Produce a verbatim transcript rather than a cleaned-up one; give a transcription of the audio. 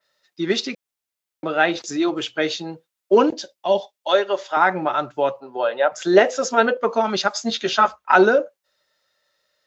die wichtigen Bereich S E O besprechen und auch eure Fragen beantworten wollen. Ihr habt es letztes Mal mitbekommen, ich habe es nicht geschafft, alle